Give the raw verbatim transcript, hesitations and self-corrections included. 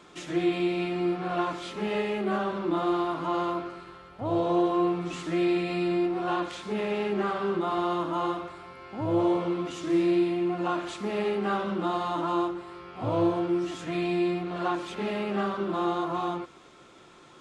Shri Lakshmi Namaha. Om Shri Lakshmi Namaha. Om Shri Lakshmi Namaha. Om Shri Lakshmi Namaha.